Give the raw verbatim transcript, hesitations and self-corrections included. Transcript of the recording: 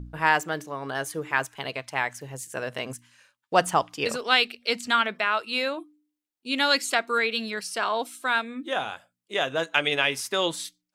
who has mental illness, who has panic attacks, who has these other things. What's helped you? Is it like it's not about you? You know, like separating yourself from... Yeah. Yeah. That, I mean, I still